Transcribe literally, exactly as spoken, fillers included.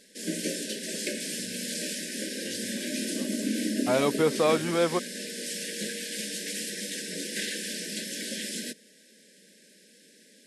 Aí o pessoal de Evo...